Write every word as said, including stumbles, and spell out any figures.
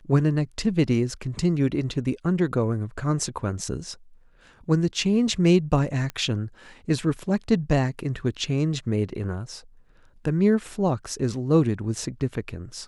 when an activity is continued into the undergoing of consequences, when the change made by action is reflected back into a change made in us, the mere flux is loaded with significance.